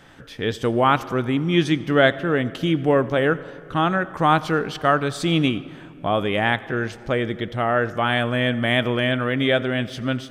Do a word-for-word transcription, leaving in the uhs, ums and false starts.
is to watch for the music director and keyboard player Connor Krotzer-Scartassini, while the actors play the guitars, violin, mandolin, or any other instruments